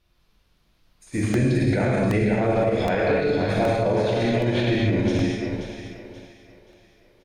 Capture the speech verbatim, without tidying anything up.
Sie sind in ganz Nepal verbreitet und fast ausschließlich stichlos.